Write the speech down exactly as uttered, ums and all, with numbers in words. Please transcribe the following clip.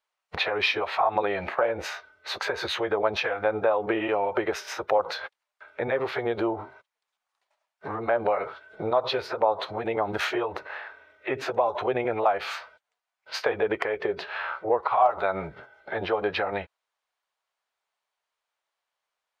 cherish your family and friends. Success is with the one chair, then they'll be your biggest support in everything you do. Remember, not just about winning on the field, it's about winning in life. Stay dedicated, work hard, and enjoy the journey.